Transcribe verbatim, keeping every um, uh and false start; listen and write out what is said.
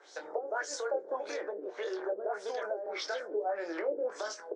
Was soll ich geben? Was soll ich dann? Was